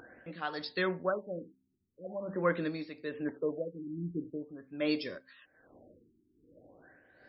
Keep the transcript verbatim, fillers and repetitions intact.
in college, there wasn't, I wanted to work in the music business, there wasn't a music business major.